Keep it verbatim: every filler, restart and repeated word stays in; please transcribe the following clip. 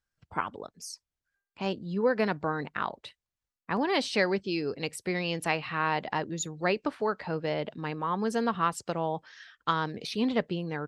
problems. Okay. You are going to burn out. I want to share with you an experience I had. Uh, it was right before COVID. My mom was in the hospital. Um, she ended up being there